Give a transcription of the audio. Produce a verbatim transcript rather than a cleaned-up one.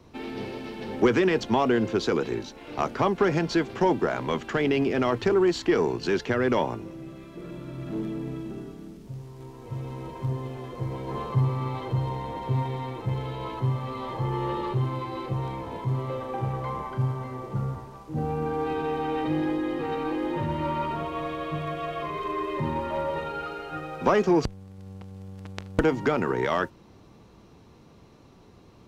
Within its modern facilities, a comprehensive program of training in artillery skills is carried on. Vital of gunnery are